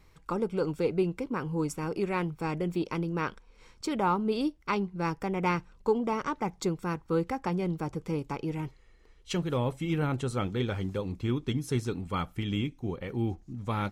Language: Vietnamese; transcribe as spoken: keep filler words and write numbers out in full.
có lực lượng vệ binh cách mạng Hồi giáo Iran và đơn vị an ninh mạng. Trước đó, Mỹ, Anh và Canada cũng đã áp đặt trừng phạt với các cá nhân và thực thể tại Iran. Trong khi đó, phía Iran cho rằng đây là hành động thiếu tính xây dựng và phi lý của e u và